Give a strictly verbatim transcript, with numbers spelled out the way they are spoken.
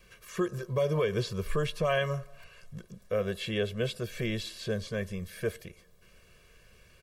For, by the way, this is the first time uh, that she has missed the feast since nineteen fifty.